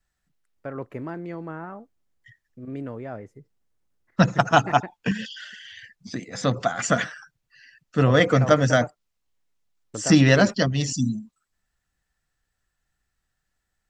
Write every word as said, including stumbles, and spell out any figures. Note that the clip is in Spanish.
Pero lo que más miedo me ha dado, mi novia a veces. Sí, eso pasa. ¿A Pero vos ve, no te, a vos contame, no o te ha sea, pasado? si Contame, vieras decime. que a mí sí,